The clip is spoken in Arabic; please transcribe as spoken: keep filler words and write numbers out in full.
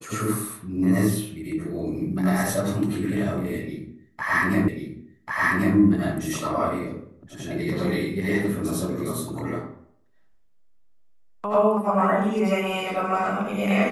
تشوف الناس بيبقوا مقاساتهم كبيرة أوي، يعني أحجام أحجام مش طبيعية عشان يقدر يهدف المسافة دي أصلا كلها. اه طبعا اكيد، يعني لما يعني